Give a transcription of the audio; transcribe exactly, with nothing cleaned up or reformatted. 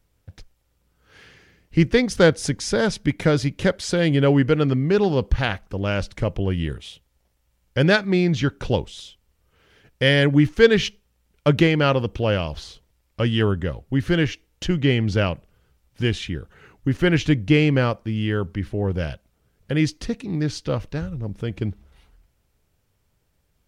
He thinks that's success because he kept saying, you know, we've been in the middle of the pack the last couple of years. And that means you're close. And we finished a game out of the playoffs a year ago. We finished two games out this year. We finished a game out the year before that. And he's ticking this stuff down, and I'm thinking,